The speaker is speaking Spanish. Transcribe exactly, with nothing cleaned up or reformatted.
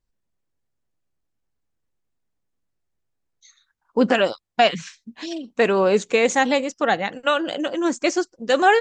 Uy, pero, pero, pero es que esas leyes por allá, no, no, no, no, es que esos,